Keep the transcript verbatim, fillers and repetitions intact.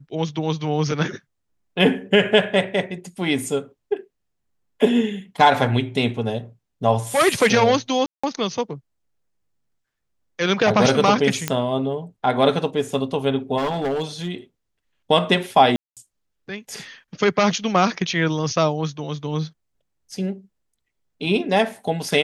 onze do onze do onze, né? Tipo isso. Cara, faz muito tempo, né? Foi, foi dia Nossa. onze do onze do onze que lançou, pô. Eu lembro que era a parte Agora do que eu tô marketing. pensando. Agora que eu tô pensando, eu tô vendo quão longe. Quanto tempo faz. Sim. Foi parte do marketing ele lançar onze do onze do onze. Sim. E, né, como sempre,